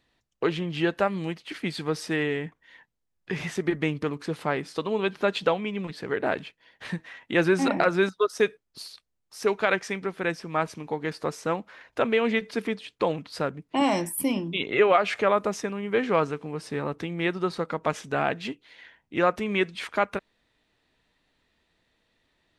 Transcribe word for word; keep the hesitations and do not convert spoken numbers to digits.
Hoje em dia tá muito difícil você receber bem pelo que você faz. Todo mundo vai tentar te dar um mínimo, isso é verdade. E às vezes, É, às vezes você s- ser o cara que sempre oferece o máximo em qualquer situação também é um jeito de ser feito de tonto, sabe? é, sim. E eu acho que ela tá sendo invejosa com você. Ela tem medo da sua capacidade e ela tem medo de ficar